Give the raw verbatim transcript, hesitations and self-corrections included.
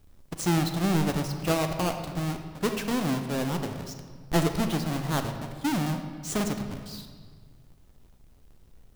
It seems to me that his job ought to be good training for a novelist, as it teaches him a habit of human sensitiveness.